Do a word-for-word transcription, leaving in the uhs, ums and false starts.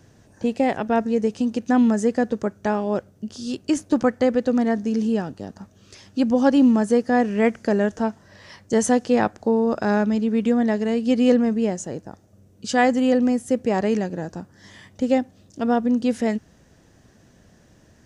ठीक है। अब आप ये देखें कितना मज़े का दुपट्टा, और ये इस दुपट्टे पे तो मेरा दिल ही आ गया था। ये बहुत ही मज़े का रेड कलर था, जैसा कि आपको आ, मेरी वीडियो में लग रहा है, ये रियल में भी ऐसा ही था, शायद रियल में इससे प्यारा ही लग रहा था। ठीक है। अब आप इनकी फैन